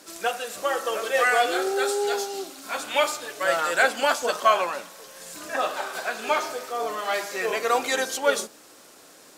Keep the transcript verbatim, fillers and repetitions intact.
Nothing squirt over there, brother. That's, that's, that's mustard right nah, there. That's mustard coloring. Look, that's mustard coloring right there. Nigga, don't get it twisted.